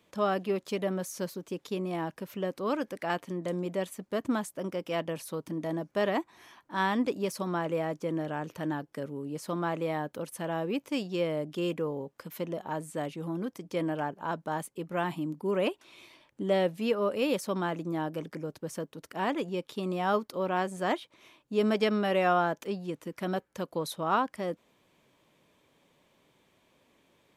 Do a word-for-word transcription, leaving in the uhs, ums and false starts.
ተዋጊዎች የደመሰሱት የኬንያ ክፍለ ጦር ጥቃት እንደሚደርስበት ማስጠንቀቂያ ደርሶት እንደነበረ አንድ የሶማሊያ ጀነራል ተናገሩ። የሶማሊያ ጦር ሰራዊት የጌዶ ክፍል አዛዥ የሆኑት ጀነራል አባስ ኢብራሂም ጉሬ ለቪኦኤ የሶማሊኛ አገልግሎት በሰጡት ቃል የኬንያው ጦር አዛዥ የመጀመሪያዋ ጥይት ከመተኮሷ